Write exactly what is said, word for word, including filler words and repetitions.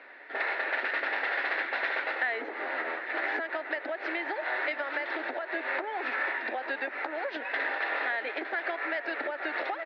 Allez, cinquante mètres droite maison et vingt mètres droite plonge. Droite de plonge. Allez, et cinquante mètres droite trois.